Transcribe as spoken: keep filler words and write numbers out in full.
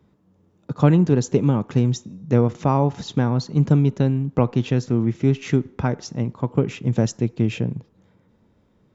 according to the statement of claims there were foul smells intermittent blockages to refuse chute pipes and cockroach infestation